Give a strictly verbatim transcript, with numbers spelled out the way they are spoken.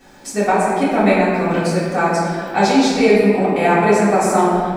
Esse debate aqui também na Câmara dos Deputados, a gente teve é, a apresentação